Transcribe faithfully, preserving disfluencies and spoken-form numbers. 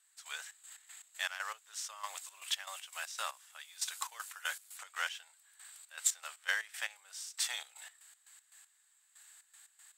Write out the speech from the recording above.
with, and I wrote this song with a little challenge to myself. I used a chord progression that's in a very famous tune.